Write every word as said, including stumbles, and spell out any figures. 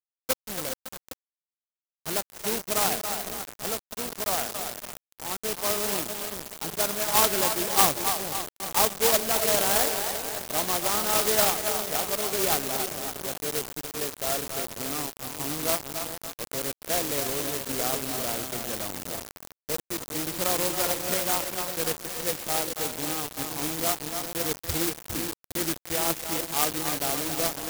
हलक सूख रहा है, हलक सूख रहा है, आने पर अंदर में आग लगी, आग। अब वो अल्लाह कह रहा है रमजान आ गया, क्या करोगे या अल्लाह? या तेरे पिछले साल के गुनाह उठाऊंगा और तेरे पहले रोजे की आग में डाल के जलाऊंगा। फिर दूसरा रोजा रखेगा, तेरे पिछले साल के गुनाह उठाऊंगा, तेरे ठीक तेरी प्यास की आग में डालूंगा,